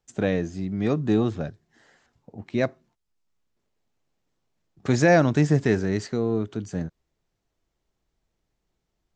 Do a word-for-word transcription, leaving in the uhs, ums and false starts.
estresse. E, meu Deus, velho. O que é. Pois é, eu não tenho certeza, é isso que eu tô dizendo.